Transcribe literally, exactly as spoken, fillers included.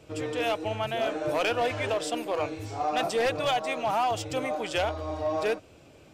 छुटे आपण माने घरे रही दर्शन करन ना जेहेतु आज महाअष्टमी पूजा जे